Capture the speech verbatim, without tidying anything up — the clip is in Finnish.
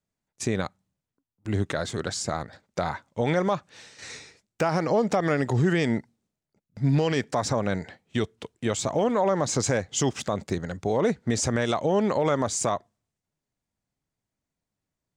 siinä lyhykäisyydessään tämä ongelma. Tämähän on tämmöinen niin kuin hyvin monitasoinen juttu, jossa on olemassa se substantiivinen puoli, missä meillä on olemassa